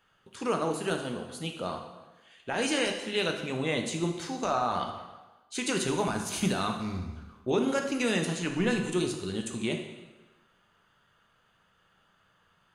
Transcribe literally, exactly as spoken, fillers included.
이를 안 하고 삼을 하는 사람이 없으니까. 라이자 애틀리에 같은 경우에 지금 이가 실제로 재고가 많습니다. 음. 일 같은 경우에는 사실 물량이 부족했었거든요, 초기에.